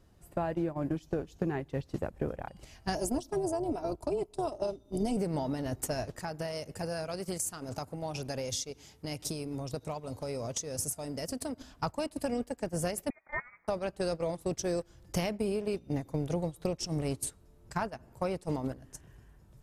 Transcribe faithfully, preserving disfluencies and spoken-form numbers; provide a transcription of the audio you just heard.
stvari ono što, što najčešće zapravo radi. A, znaš što me zanima? Koji je to negdje moment kada, je, kada roditelj sam ili tako može da reši neki možda problem koji je uočio sa svojim djetetom, a koji je to trenutak kada zaista se obrati u dobrom slučaju tebi ili nekom drugom stručnom licu? Kada? Koji je to moment?